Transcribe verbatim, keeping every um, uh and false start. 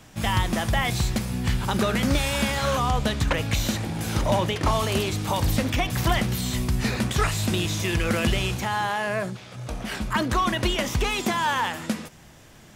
And the best. I'm gonna nail all the tricks, all the ollies, pops and kick flips. Trust me, sooner or later I'm gonna be a skater.